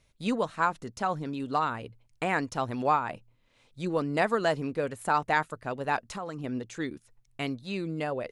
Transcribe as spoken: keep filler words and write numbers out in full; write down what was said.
You will have to tell him you lied, and tell him why. You will never let him go to South Africa without telling him the truth, and you know it.